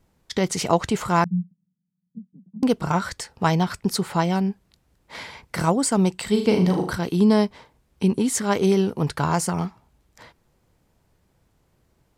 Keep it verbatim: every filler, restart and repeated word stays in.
stellt sich auch die Frage, gebracht, Weihnachten zu feiern? Grausame Kriege in der Ukraine, in Israel und Gaza.